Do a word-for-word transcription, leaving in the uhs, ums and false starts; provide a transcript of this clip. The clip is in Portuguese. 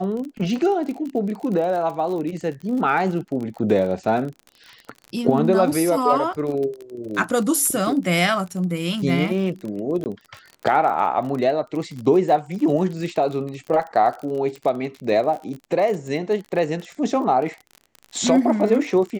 gigante com o público dela, ela valoriza demais o público dela, sabe? E Quando ela não veio só agora pro... a produção dela também, né? Sim, tudo. Cara, a, a mulher, ela trouxe dois aviões dos Estados Unidos pra cá com o equipamento dela e trezentos, trezentos funcionários só pra fazer o Uhum. show, filho.